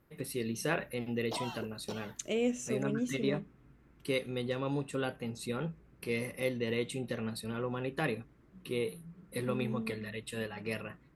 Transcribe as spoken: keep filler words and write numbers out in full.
especializar en Derecho Internacional. Eso, Hay una buenísimo. materia que me llama mucho la atención, que es el Derecho Internacional Humanitario, que es lo mismo que el derecho de la guerra.